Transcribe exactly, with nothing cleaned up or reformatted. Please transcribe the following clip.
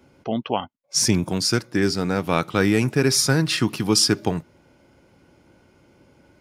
pontuar. Sim, com certeza, né, Vacla? E é interessante o que você pontua